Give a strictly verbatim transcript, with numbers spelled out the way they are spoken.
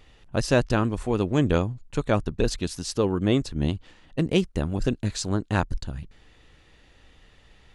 I sat down before the window, took out the biscuits that still remained to me, and ate them with an excellent appetite.